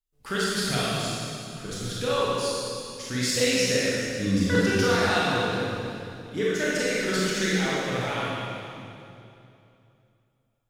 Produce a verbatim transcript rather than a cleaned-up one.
Christmas comes, Christmas goes. Tree stays there. Mm-hmm. Starts to dry out a little bit. You ever try to take a Christmas tree out of the house?